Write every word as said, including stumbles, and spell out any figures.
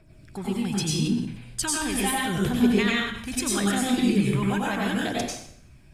covid mười chín. Trong thời gian ở thăm Việt Nam, Thứ trưởng Ngoại giao Thụy Điển Robert Rydberg đã